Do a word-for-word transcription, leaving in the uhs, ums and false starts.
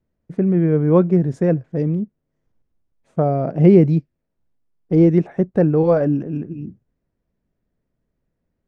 فيلم بيبقى بيوجه رسالة، فاهمني؟ فهي دي، هي دي الحتة اللي هو ال... ال... ال-